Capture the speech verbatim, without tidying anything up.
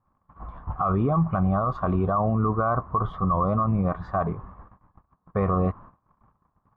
Habían planeado salir a un lugar por su noveno aniversario, pero decidieron